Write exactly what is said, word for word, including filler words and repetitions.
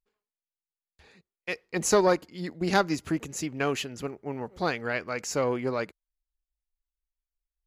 And so, like, you, we have these preconceived notions when, when we're playing, right? Like, so you're like,